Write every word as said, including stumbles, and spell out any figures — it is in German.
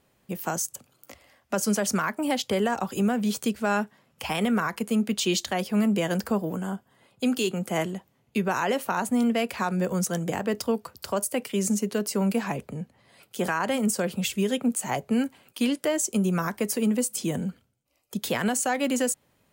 gefasst. Was uns als Markenhersteller auch immer wichtig war, keine Marketing-Budgetstreichungen während Corona. Im Gegenteil, über alle Phasen hinweg haben wir unseren Werbedruck trotz der Krisensituation gehalten. Gerade in solchen schwierigen Zeiten gilt es, in die Marke zu investieren. Die Kernaussage dieses